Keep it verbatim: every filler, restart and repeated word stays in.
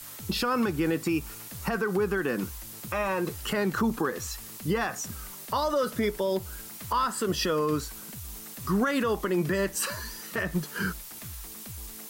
Sean McGinnity, Heather Witherden, and Ken Kupris. Yes, all those people, awesome shows, great opening bits, and